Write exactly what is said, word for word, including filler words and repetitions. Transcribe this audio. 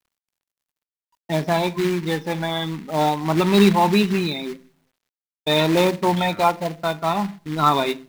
ऐसा है कि जैसे मैं अ, मतलब मेरी हॉबीज ही है ये। पहले तो मैं क्या करता था। हाँ भाई।